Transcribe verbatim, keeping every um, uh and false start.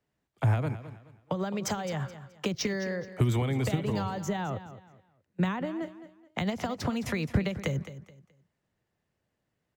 I haven't. Well, let me tell you. Get your Who's winning the betting Super Bowl? Odds out. Madden N F L twenty-three predicted